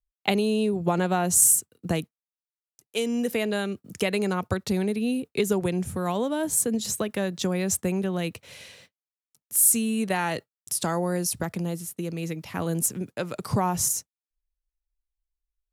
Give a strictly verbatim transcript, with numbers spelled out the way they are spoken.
any one of us like in the fandom getting an opportunity is a win for all of us, and just like a joyous thing to like see that Star Wars recognizes the amazing talents of across